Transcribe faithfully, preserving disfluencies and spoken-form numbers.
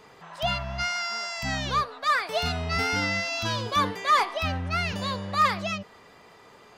Jenny! Bombay! Jenny! Bombay! Jenny! Bombay!